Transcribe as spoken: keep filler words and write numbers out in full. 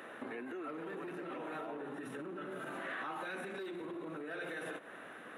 రెండు అభివృద్ధి ప్రోగ్రామ్ చేశాను. ఆ క్యాసెట్లో ఇప్పుడు కొన్ని వేల క్యాసెట్